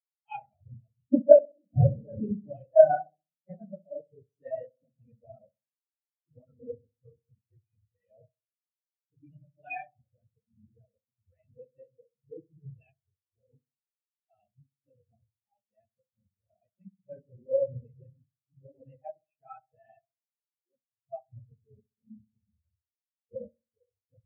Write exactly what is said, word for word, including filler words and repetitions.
At this point, uh, Kevin also said something about one of those post-conviction bail to be in the flag in the sense that you ran with it, but this is actually close. Um, so it's not podcast, but I think there's a role when they get, when they have a shot that talking about the